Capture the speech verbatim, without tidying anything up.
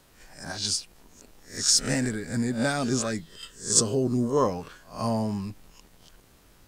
and I just expanded it, and it now is like it's a whole new world. Um,